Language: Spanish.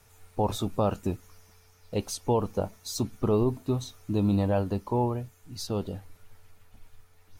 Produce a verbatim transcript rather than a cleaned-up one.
Por su parte, exporta subproductos de mineral de cobre y soya.